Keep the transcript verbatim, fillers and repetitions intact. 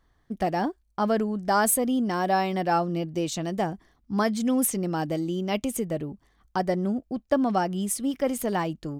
ನಂತರ ಅವರು ದಾಸರಿ ನಾರಾಯಣ ರಾವ್ ನಿರ್ದೇಶನದ ಮಜ್ನು ಸಿನಿಮಾದಲ್ಲಿ ನಟಿಸಿದರು, ಅದನ್ನು ಉತ್ತಮವಾಗಿ ಸ್ವೀಕರಿಸಲಾಯಿತು.